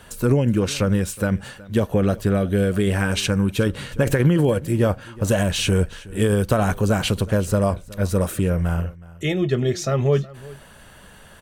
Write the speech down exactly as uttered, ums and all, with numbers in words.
rongyosra néztem gyakorlatilag vé há es-en, úgyhogy nektek mi volt így a, az első találkozásotok ezzel a, ezzel a filmmel? Én úgy emlékszem, hogy